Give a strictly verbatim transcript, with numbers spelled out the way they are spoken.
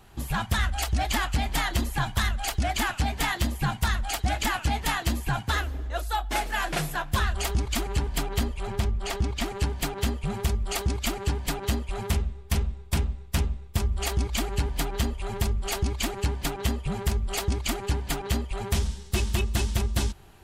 sapato, pedra, pedra no sapato, pedra, pedra no sapato, pedra, pedra no sapato, eu sou pedra no sapato.